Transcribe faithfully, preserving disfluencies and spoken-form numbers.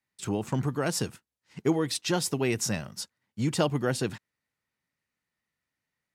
tool from Progressive. It works just the way it sounds. You tell Progressive